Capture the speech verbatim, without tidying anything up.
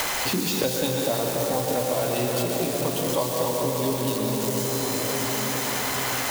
Tito está sentado contra a parede enquanto toca o violino.